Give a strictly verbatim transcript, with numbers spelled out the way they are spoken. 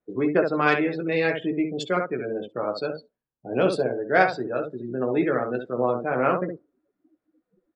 We've got some ideas that may actually be constructive in this process. I know Senator Grassley does because he's been a leader on this for a long time. And I don't think